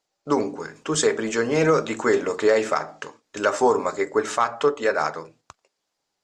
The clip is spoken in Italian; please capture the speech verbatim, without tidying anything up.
Dunque, tu sei prigioniero di quello che hai fatto, della forma che quel fatto ti ha dato.